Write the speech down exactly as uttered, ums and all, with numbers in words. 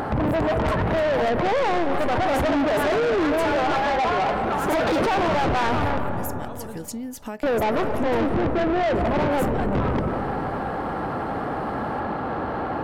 This month, if you're listening to this podcast, this month.